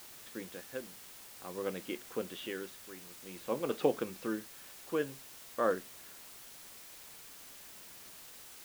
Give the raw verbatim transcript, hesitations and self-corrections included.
screen to him. Uh, we're going to get Quinn to share his screen with me. So I'm going to talk him through. Quinn, bro,